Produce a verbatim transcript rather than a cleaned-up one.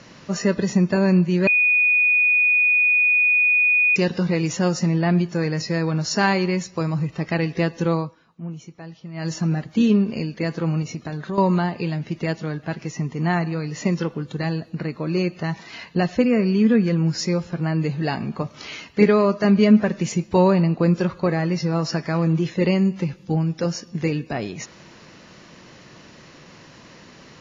se ha presentado en diversos conciertos realizados en el ámbito de la Ciudad de Buenos Aires. Podemos destacar el Teatro Municipal General San Martín, el Teatro Municipal Roma, el Anfiteatro del Parque Centenario, el Centro Cultural Recoleta, la Feria del Libro y el Museo Fernández Blanco. Pero también participó en encuentros corales llevados a cabo en diferentes puntos del país.